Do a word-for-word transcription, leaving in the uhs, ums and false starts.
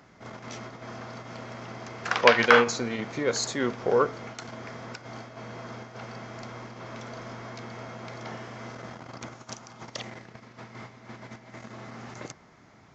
Plug it into the P S two port.